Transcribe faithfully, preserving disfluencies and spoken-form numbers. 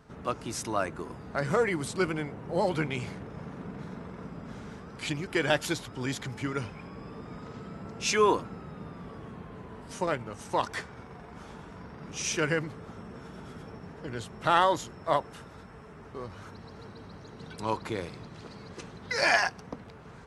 Bucky Sligo. I heard he was living in Alderney. Can you get access to police computer? Sure. Find the fuck. Shut him and his pals up. Ugh. Okay.